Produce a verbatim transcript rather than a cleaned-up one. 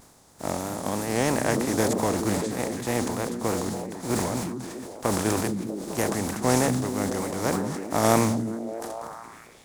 Uh, on the end, actually, that's quite a good example. That's quite a good, good one. Probably a little bit gap in between that, but we won't go into that. Um,